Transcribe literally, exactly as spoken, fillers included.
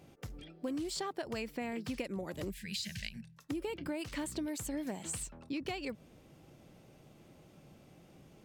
When you shop at Wayfair, you get more than free shipping. You get great customer service. You get your